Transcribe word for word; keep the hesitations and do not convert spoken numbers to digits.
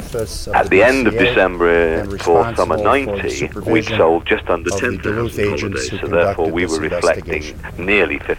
At the end of December for summer ninety, we sold just under ten thousand holidays, so therefore we were reflecting nearly fifty